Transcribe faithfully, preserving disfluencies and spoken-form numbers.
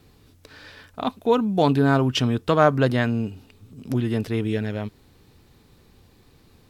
Akkor Bondinál úgysem jut tovább, legyen, úgy legyen Trévia nevem.